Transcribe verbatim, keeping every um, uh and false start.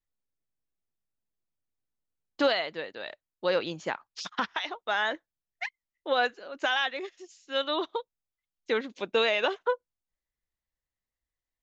对对对，我有印象。哎呀，完，我咱俩这个思路就是不对的。